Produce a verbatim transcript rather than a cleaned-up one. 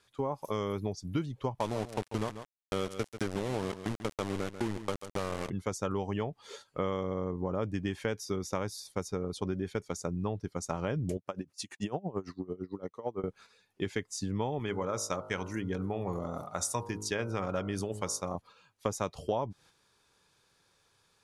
victoires, euh, non, c'est deux victoires, pardon, en championnat. Euh, cette saison, euh, une face à Monaco, une face à, une face à Lorient. Euh, voilà, des défaites, ça reste face à, sur des défaites face à Nantes et face à Rennes. Bon, pas des petits clients, je vous, je vous l'accorde euh, effectivement, mais voilà, ça a perdu également euh, à Saint-Étienne, à la maison face à face à Troyes.